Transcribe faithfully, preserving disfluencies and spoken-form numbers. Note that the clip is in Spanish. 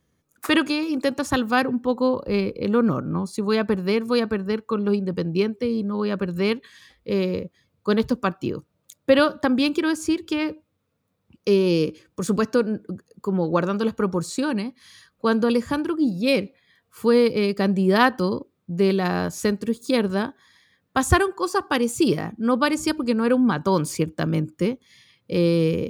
pero que intenta salvar un poco eh, el honor, ¿no? Si voy a perder, voy a perder con los independientes y no voy a perder eh, con estos partidos. Pero también quiero decir que, eh, por supuesto, n- como guardando las proporciones, cuando Alejandro Guiller fue eh, candidato de la centroizquierda, pasaron cosas parecidas. No parecía porque no era un matón, ciertamente, eh,